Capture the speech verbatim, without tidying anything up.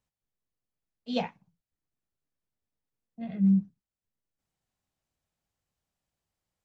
Iya. Mm-mm.